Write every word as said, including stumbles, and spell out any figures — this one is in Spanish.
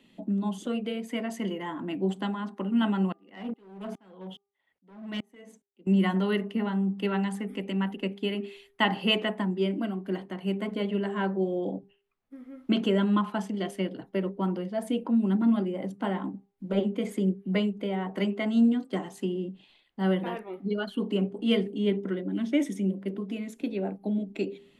No soy de ser acelerada, me gusta más, por ejemplo, las manualidades, yo duro hasta dos, dos meses mirando a ver qué van, qué van a hacer, qué temática quieren. Tarjeta también, bueno, aunque las tarjetas ya yo las hago, Ujú. me quedan más fácil de hacerlas, pero cuando es así como unas manualidades para veinte cin- veinte a treinta niños, ya sí, la verdad, Claro. lleva su tiempo. Y el, y el problema no es ese, sino que tú tienes que llevar como que